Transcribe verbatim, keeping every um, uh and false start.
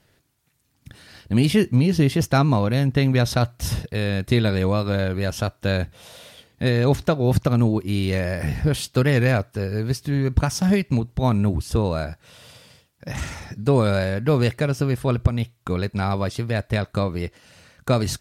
Det er mye, mye som ikke stemmer, og det er en ting vi har sett eh, tidligere i år. Vi har sett eh, oftere og oftere nå i eh, høst, og det er det at eh, hvis du presser høyt mot Brann nå, så eh, da, da virker det som vi får litt panikk og litt nerver, ikke vet helt hva vi, hva vi